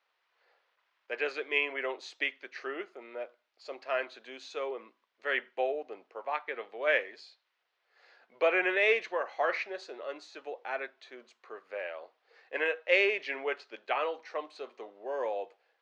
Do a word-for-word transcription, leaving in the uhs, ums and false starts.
That doesn't mean we don't speak the truth, and that sometimes to do so in very bold and provocative ways. But in an age where harshness and uncivil attitudes prevail, in an age in which the Donald Trumps of the world